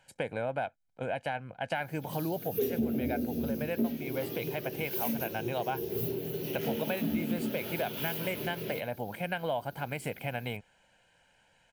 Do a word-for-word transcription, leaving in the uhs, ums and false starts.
สเปคเลยว่าแบบเอออาจารย์อาจารย์คือเขารู้ว่าผมไม่ใช่คนอเมริกันผมก็เลยไม่ได้ต้องมี respect ให้ประเทศเขาขนาดนั้นนึกออกปะแต่ผมก็ไม่ได้ respect ที่แบบนั่งเล่นนั่งเตะอะไรผมแค่นั่งรอเขาทำให้เสร็จแค่นั้นเอง